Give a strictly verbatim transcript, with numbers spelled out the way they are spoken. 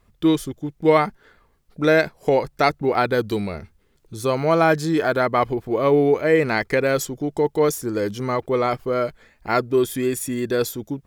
to sukukpoa kple xɔ takpo aɖe dome. Zɔ mɔ la dzi aɖabaƒoƒo ewo eye nàke ɖe suku kɔkɔ si le Dzumaku la ƒe ado sue si ɖe suku